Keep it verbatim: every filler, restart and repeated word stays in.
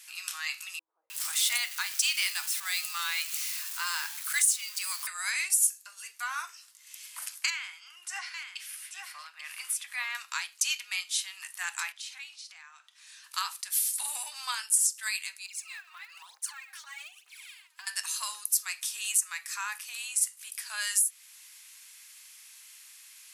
in my mini pochette. I did end up throwing my uh, Christian Dior Rose lip balm. And if you follow me on Instagram, I did mention that I changed out after four months straight of using it, my multi-clay uh, that holds my keys and my car keys, because